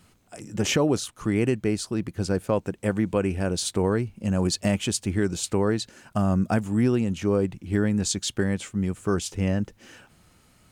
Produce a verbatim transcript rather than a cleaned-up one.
the show was created basically because I felt that everybody had a story, and I was anxious to hear the stories. Um, I've really enjoyed hearing this experience from you firsthand.